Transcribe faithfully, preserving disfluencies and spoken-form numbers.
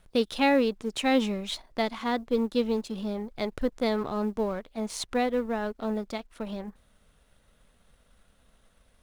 They carried the treasures that had been given to him and put them on board and spread a rug on the deck for him.